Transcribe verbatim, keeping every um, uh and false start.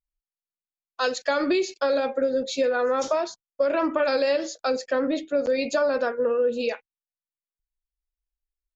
Els canvis en la producció de mapes corren paral·lels als canvis produïts en la tecnologia.